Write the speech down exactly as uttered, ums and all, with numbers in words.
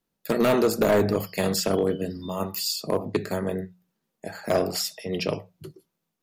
Fernandez died of cancer within months of becoming a Hells Angel.